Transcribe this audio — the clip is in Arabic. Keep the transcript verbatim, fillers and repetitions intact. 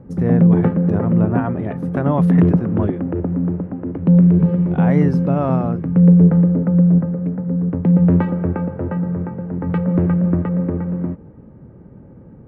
ستال، واحد رملة ناعمة، يعني في تنوع في حتة المية. عايز بقى